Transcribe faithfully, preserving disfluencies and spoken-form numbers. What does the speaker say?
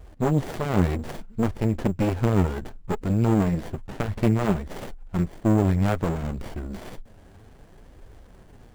All sides, nothing to be heard but the noise of cracking ice and falling avalanches.